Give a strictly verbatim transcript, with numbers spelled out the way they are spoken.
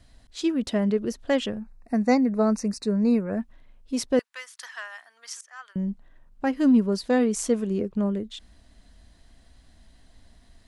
She returned it with pleasure, and then advancing still nearer, he spoke both to her and Missus Allen, by whom he was very civilly acknowledged.